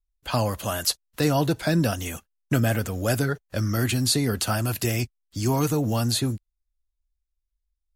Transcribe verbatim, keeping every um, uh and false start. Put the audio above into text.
Power plants, they all depend on you. No matter the weather, emergency, or time of day, you're the ones who